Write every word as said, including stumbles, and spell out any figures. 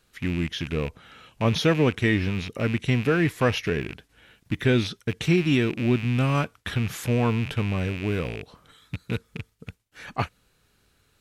a few weeks ago. On several occasions, I became very frustrated because Acadia would not conform to my will. I,